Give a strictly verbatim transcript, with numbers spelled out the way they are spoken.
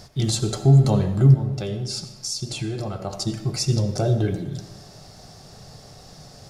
Il se trouve dans les Blue Mountains, situés dans la partie occidentale de l'île.